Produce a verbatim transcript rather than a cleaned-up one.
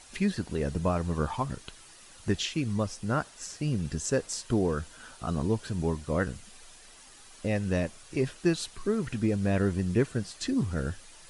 confusedly at the bottom of her heart that she must not seem to set store on the Luxembourg garden, and that if this proved to be a matter of indifference to her,